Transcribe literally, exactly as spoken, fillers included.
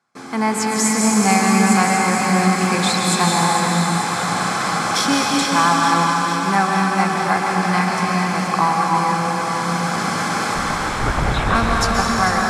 And as you're sitting there inside of your communication center, keep traveling, knowing that you are connecting with all of you. Travel to the heart.